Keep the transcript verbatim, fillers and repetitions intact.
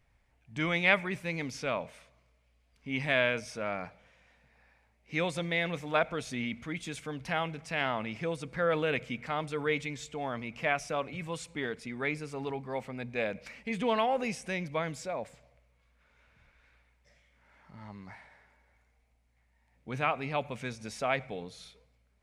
doing everything himself. He has uh, heals a man with leprosy. He preaches from town to town. He heals a paralytic. He calms a raging storm. He casts out evil spirits. He raises a little girl from the dead. He's doing all these things by himself. Um, without the help of his disciples,